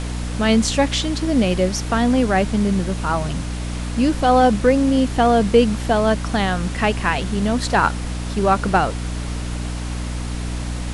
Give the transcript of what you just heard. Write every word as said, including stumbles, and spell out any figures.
My instruction to the natives finally ripened into the following. You fella, bring me fella, big fella, clam, kai kai, he no stop, he walk about.